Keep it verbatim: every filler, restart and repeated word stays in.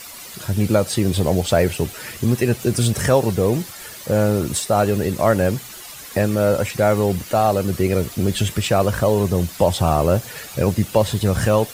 Dat ga ik niet laten zien, want er zijn allemaal cijfers op. Je moet in het, het is het Gelderdoom, uh, het stadion in Arnhem. En uh, als je daar wil betalen met dingen, dan moet je zo'n speciale Gelderdoom pas halen. En op die pas zet je dan geld.